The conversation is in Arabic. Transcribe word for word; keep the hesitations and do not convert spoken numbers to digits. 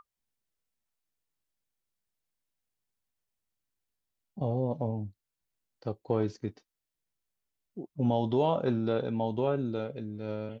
اه اه. طب كويس جدا. وموضوع ال- موضوع ال- ال-